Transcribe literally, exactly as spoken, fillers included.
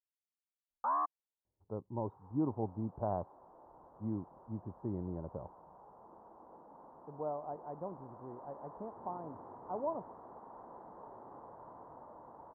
The most beautiful deep pass you you could see in the N F L. Well, I, I don't disagree. I, I can't find. I want to.